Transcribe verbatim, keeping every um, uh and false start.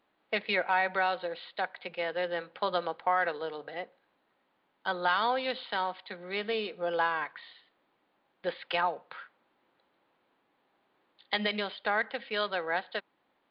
If your eyebrows are stuck together, then pull them apart a little bit. Allow yourself to really relax the scalp. And then you'll start to feel the rest of